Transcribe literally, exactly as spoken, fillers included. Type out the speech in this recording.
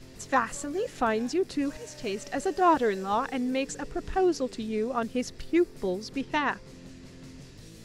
Vasily finds you to his taste as a daughter-in-law and makes a proposal to you on his pupil's behalf.